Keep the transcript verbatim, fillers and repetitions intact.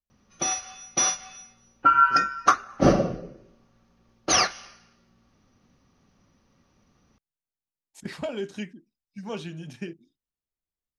C'est quoi le truc? Excuse-moi, j'ai une idée.